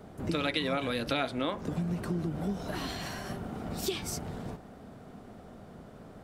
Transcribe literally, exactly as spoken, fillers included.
Esto habrá que llevarlo ahí atrás, ¿no?